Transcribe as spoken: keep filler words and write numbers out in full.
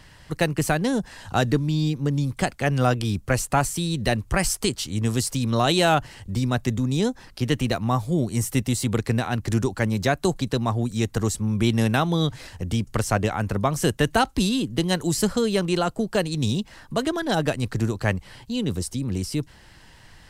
ke sana uh, demi meningkatkan lagi prestasi dan prestij Universiti Malaya di mata dunia. Kita tidak mahu institusi berkenaan kedudukannya jatuh. Kita mahu ia terus membina nama di persada antarabangsa. Tetapi dengan usaha yang dilakukan ini, bagaimana agaknya kedudukan Universiti Malaysia?